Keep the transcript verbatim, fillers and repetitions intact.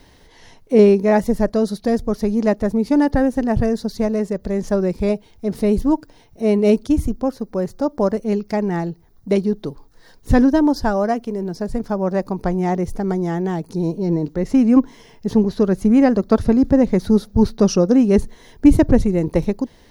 Eh, gracias a todos ustedes por seguir la transmisión a través de las redes sociales de Prensa U D G en Facebook, en X y por supuesto por el canal de YouTube. Saludamos ahora a quienes nos hacen favor de acompañar esta mañana aquí en el Presidium. Es un gusto recibir al doctor Felipe de Jesús Bustos Rodríguez, vicepresidente ejecutivo.